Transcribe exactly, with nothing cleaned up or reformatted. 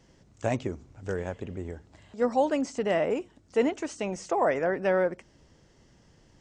Thank you. I'm very happy to be here. Your holdings today, it's an interesting story. They're, they're